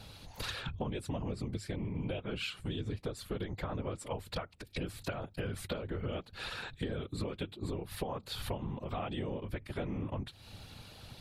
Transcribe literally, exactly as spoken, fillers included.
Und jetzt machen wir so ein bisschen närrisch, wie sich das für den Karnevalsauftakt elfter elfter gehört. Ihr solltet sofort vom Radio wegrennen und